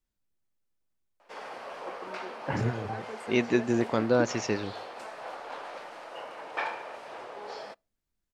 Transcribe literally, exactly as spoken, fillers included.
¿Y de- desde cuándo haces eso?